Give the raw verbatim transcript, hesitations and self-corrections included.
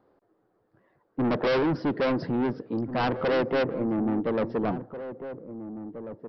In the closing sequence, he is incarcerated in a mental asylum.